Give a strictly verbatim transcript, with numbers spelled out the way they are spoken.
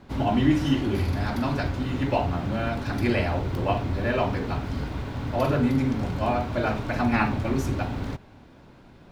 หมอมีวิธีอื่นนะครับนอกจากที่ที่บอกมาเมื่อครั้งที่แล้วหรือว่าผมจะได้ลองไปปรับเพราะว่าตอนนี้จริงๆผมก็เวลาไปทำงานผมก็รู้สึกแบบ